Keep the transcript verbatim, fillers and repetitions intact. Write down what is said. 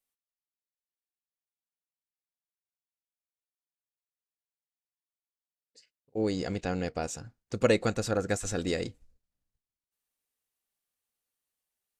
Uy, a mí también me pasa. ¿Tú por ahí cuántas horas gastas al día ahí?